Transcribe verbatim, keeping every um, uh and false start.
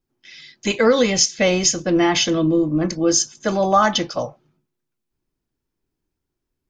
The earliest phase of the national movement was philological.